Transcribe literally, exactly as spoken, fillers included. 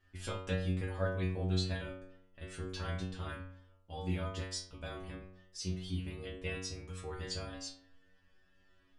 He felt that he could hardly hold his head up, and from time to time, all the objects about him seemed heaving and dancing before his eyes.